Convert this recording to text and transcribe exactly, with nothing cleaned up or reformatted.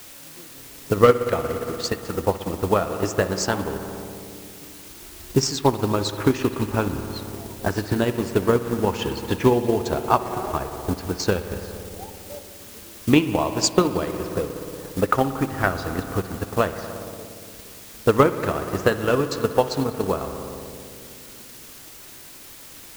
The rope guide, which sits at the bottom of the well, is then assembled. This is one of the most crucial components, as it enables the rope and washers to draw water up the pipe and to the surface. Meanwhile, the spillway is built and the concrete housing is put into place. The rope guide is then lowered to the bottom of the well.